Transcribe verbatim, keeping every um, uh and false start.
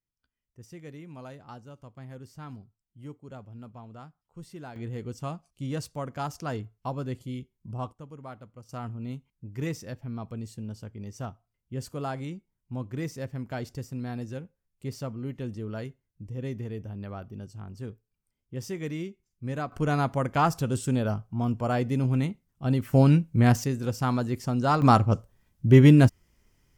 त्यसैगरी मलाई आज तपाईहरु सामु यो कुरा भन्न पाउँदा खुसी लागिरहेको छ कि यस पडकास्टलाई अबदेखि भक्तपुरबाट प्रसारण हुने ग्रेस एफएम मा पनि सुन्न सकिनेछ। यसको लागि म ग्रेस एफएम का स्टेशन म्यानेजर केशव लुइटेल ज्यूलाई धेरै धेरै धन्यवाद दिन चाहन्छु। यसैगरी मेरा पुराना पडकास्टहरु सुनेर मन पराइदिनु हुने अनि फोन, म्यासेज र सामाजिक सञ्जाल मार्फत विभिन्न